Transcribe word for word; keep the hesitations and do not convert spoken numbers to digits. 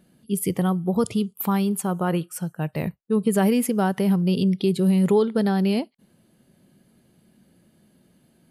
इसी तरह बहुत ही फाइन सा बारीक सा कट है, क्योंकि जाहिर सी बात है हमने इनके जो है रोल बनाने हैं।